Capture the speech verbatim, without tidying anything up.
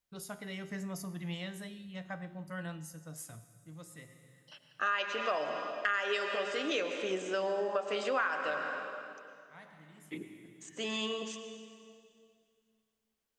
Eu, só que daí eu fiz uma sobremesa e acabei contornando a situação. E você? Ai, que bom. Ai, eu consegui. Eu fiz uma feijoada. Ai, que delícia. Sim.